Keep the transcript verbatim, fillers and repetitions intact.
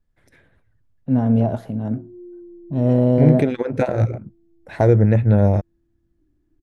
نعم يا أخي، نعم. ممكن آه، لو انت حابب ان احنا